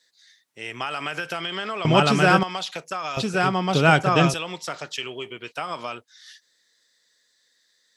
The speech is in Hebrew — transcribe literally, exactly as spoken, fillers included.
מה למדת ממנו? למרות שזה היה ממש קצר, שזה היה ממש קצר, זה לא מוצלחת של אורי בביתר, אבל